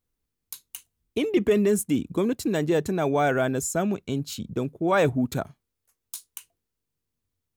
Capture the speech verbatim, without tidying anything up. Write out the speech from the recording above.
Independence Day, gwamnatin Najeriya tana ware ranar samun 'yanci don kowa ya huta.